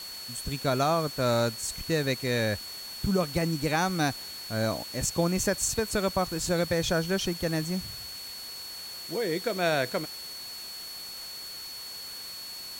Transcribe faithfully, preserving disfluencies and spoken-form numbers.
du tricolore. Tu as discuté avec euh, tout l'organigramme. Euh, est-ce qu'on est satisfait de ce, report- ce repêchage-là chez le Canadien? Oui, comme... Euh, comme...